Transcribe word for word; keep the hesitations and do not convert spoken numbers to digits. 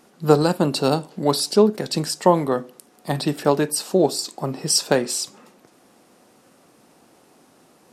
The lavender was still getting stronger, and he felt its force on his face.